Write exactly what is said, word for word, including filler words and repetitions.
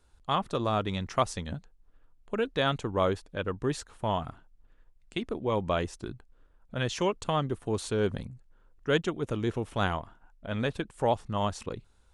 After larding and trussing it, put it down to roast at a brisk fire. Keep it well basted, and a short time before serving, dredge it with a little flour, and let it froth nicely.